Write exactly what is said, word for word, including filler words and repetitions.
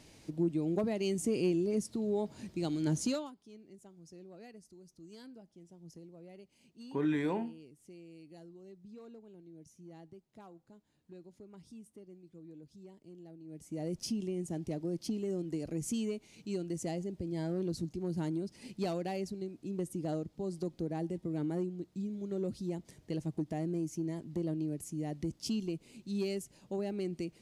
orgullo. Un guaviarense, él estuvo, digamos, nació aquí en, en San José del Guaviare, estuvo estudiando aquí en San José del Guaviare y eh, se graduó de biólogo en la Universidad de Cauca, luego fue magíster en microbiología en la Universidad de Chile, en Santiago de Chile, donde reside y donde se ha desempeñado en los últimos años, y ahora es un investigador postdoctoral del programa de inmunología de la Facultad de Medicina de la Universidad de Chile, y es obviamente